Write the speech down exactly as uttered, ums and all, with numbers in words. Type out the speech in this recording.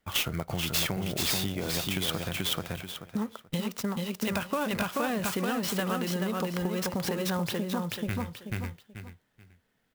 ma conviction aussi euh, vertueuse soit-elle. soit-elle. Non, effectivement. effectivement. Mais parfois, mais parfois, c'est bien aussi d'avoir des données pour prouver ce qu'on sait déjà empiriquement.